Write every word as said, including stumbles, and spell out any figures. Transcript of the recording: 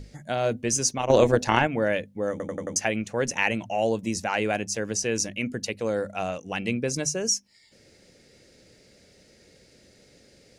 uh, business model over time where it, where it's heading towards adding all of these value-added services, and in particular, uh, lending businesses.